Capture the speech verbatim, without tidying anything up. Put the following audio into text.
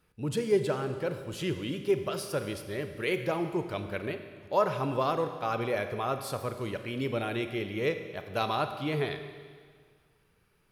مجھے یہ جان کر خوشی ہوئی کہ بس سروس نے بریک ڈاؤن کو کم کرنے اور ہموار اور قابل اعتماد سفر کو یقینی بنانے کے لیے اقدامات کیے ہیں۔